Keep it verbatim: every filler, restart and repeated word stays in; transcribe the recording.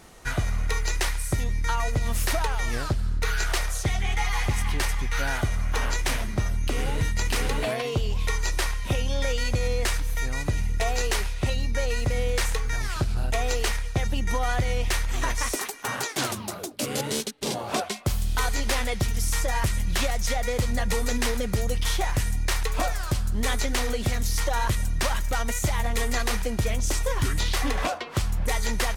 two I one five. Yeah. Let's get to be proud. Hey, hey ladies. You feel me? Hey, hey babies. Hey, everybody. Yes, I am a good boy. 어딜 가나 지르사 여자들은 날 보면 눈에 불이 켜. 낮은 only hamster, 밤에 사랑을 나누던 gangster. 다짐